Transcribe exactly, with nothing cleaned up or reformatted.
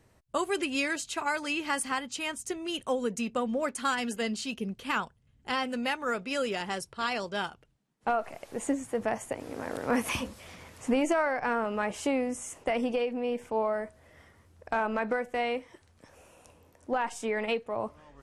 Over the years, Charlie has had a chance to meet Oladipo more times than she can count, and the memorabilia has piled up. Okay, this is the best thing in my room, I think. So these are um, my shoes that he gave me for uh, my birthday last year in April.